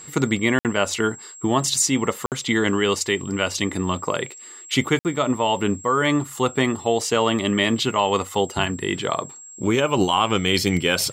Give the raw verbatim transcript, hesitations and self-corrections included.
For the beginner investor who wants to see what a first year in real estate investing can look like, she quickly got involved in burring, flipping, wholesaling, and managed it all with a full-time day job. We have a lot of amazing guests